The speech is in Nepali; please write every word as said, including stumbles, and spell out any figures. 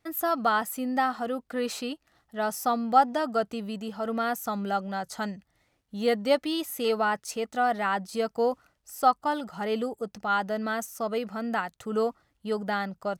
अधिकांश बासिन्दाहरू कृषि र सम्बद्ध गतिविधिहरूमा संलग्न छन्, यद्यपि सेवा क्षेत्र राज्यको सकल घरेलु उत्पादनमा सबैभन्दा ठुलो योगदानकर्ता